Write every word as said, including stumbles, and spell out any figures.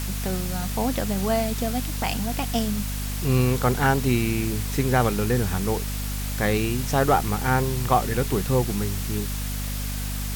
từ phố trở về quê chơi với các bạn, với các em. Ừ, còn An thì sinh ra và lớn lên ở Hà Nội. Cái giai đoạn mà An gọi đấy là tuổi thơ của mình thì